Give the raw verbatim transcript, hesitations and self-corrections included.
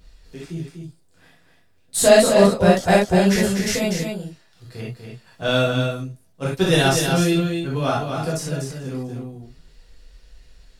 Co je to orped a jak pomůže v řešení? Okay. Okay. Um, orped je nástroj, nebo aplikace, kterou